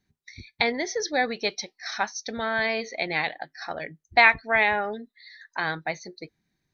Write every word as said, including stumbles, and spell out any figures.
And this is where we get to customize and add a colored background um, by simply